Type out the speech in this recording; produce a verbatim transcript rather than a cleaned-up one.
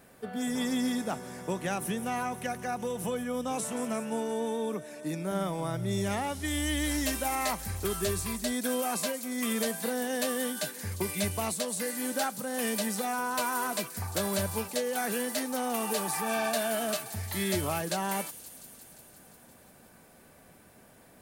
Bebida, porque afinal o que acabou foi o nosso namoro e não a minha vida. Tô decidido a seguir em frente. O que passou serviu de aprendizado. Não é porque a gente não deu certo que vai dar